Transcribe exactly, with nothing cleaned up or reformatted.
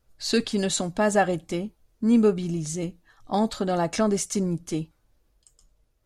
Ceux qui ne sont pas arrêtés, ni mobilisés, entrent dans la clandestinité.